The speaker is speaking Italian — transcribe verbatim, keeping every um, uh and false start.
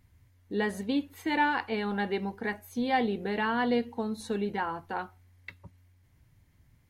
La Svizzera è una democrazia liberale consolidata.